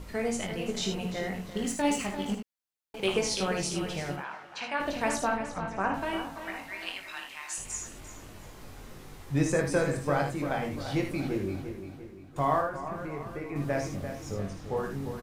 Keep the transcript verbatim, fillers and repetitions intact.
Curtis and David Shoemaker, these guys have the biggest stories you care about. Check out the Press Box on Spotify or wherever you get your podcasts. This episode is brought to you by Jiffy Lube. Cars can be a big investment, so it's important